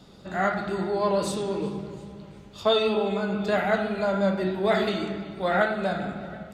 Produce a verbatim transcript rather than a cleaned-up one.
عبده ورسوله خير من تعلم بالوحي وعلم